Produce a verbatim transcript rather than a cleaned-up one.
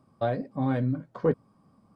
I'm quitting.